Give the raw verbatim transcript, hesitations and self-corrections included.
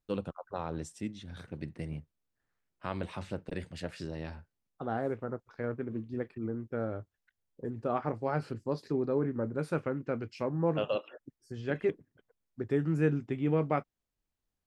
اقول لك انا هطلع على الستيج هخرب الدنيا. هعمل حفله التاريخ ما شافش زيها. انا عارف، انا التخيلات اللي بتجيلك اللي انت انت احرف واحد في الفصل ودوري المدرسه، فانت بتشمر في الجاكيت، بتنزل تجيب اربع